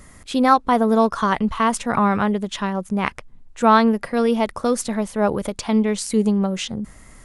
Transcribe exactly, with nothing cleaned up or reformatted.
She knelt by the little cot and passed her arm under the child's neck, drawing the curly head close to her throat with a tender, soothing motion.